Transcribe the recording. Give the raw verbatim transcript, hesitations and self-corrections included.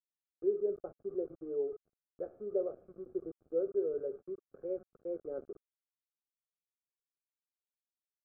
deuxième partie de la vidéo. Merci d'avoir suivi cet épisode. La suite très très bientôt.